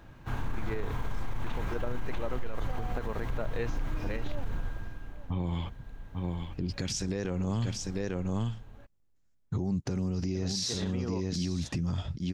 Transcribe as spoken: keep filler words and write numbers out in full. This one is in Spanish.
Así que es completamente claro que la respuesta correcta es Fresh. Oh, oh, el carcelero, ¿no? Carcelero, ¿no? Pregunta número diez, número diez y última. Y